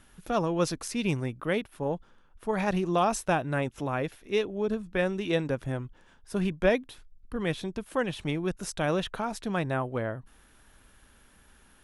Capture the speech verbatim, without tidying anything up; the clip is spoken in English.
The fellow was exceedingly grateful, for had he lost that ninth life, it would have been the end of him, so he begged permission to furnish me with the stylish costume I now wear.